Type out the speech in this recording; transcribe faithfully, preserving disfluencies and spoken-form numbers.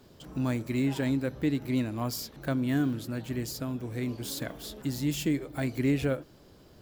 uma igreja ainda peregrina. Nós caminhamos na direção do reino dos céus. Existe a igreja